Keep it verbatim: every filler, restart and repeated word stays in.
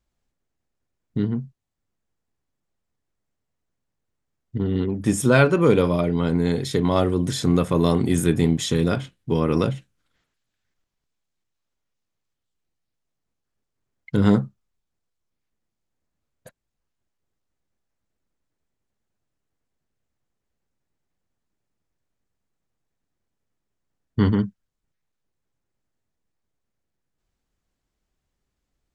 Hı hı. Hmm, dizilerde böyle var mı hani şey Marvel dışında falan izlediğim bir şeyler bu aralar? Aha. Hı hı.